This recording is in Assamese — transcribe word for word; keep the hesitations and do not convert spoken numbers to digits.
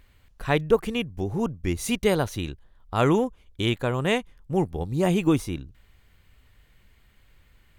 খাদ্যখিনিত বহুত বেছি তেল আছিল আৰু এইকাৰণে মোৰ বমি আহি গৈছিল।